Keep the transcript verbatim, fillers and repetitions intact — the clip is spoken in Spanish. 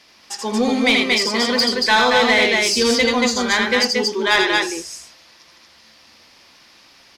comúnmente son el resultado de la edición de consonantes guturales.